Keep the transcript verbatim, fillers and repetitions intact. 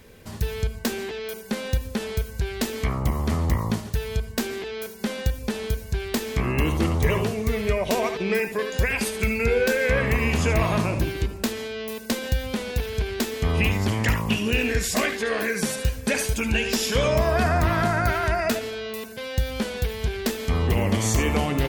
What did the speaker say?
There's the devil in your heart named procrastination. He's got you in his sight to his destination. Gonna sit on your